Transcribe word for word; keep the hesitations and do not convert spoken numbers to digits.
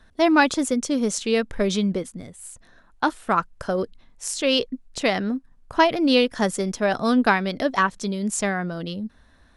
There marches into history a Persian business, a frock coat, straight, trim, quite a near cousin to our own garment of afternoon ceremony.